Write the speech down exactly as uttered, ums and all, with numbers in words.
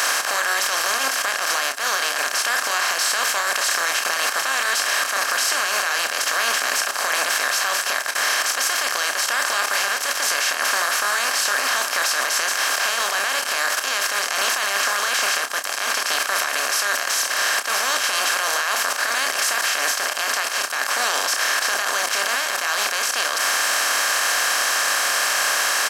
Borders the looming threat of liability under the Stark Law has so far discouraged many providers from pursuing value-based arrangements, according to Fierce Healthcare. Specifically, the Stark Law prohibits a physician from referring certain healthcare services payable by Medicare if there is any financial relationship with the entity providing the service. The rule change would allow for permanent exceptions to the anti-kickback rules so that legitimate value-based deals